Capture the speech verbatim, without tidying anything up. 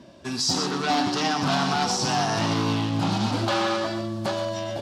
And sit right down by my side.